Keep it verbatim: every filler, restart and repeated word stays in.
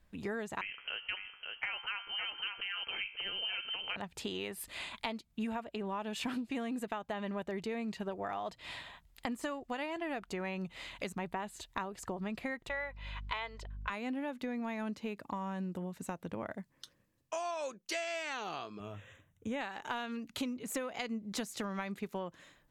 yours N F Ts, and you have a lot of strong feelings about them and what they're doing to the world. And so what I ended up doing is my best Alex Goldman character, and I ended up doing my own take on The Wolf is at the Door. Oh, damn! Uh. Yeah. Um. Can so, and just to remind people,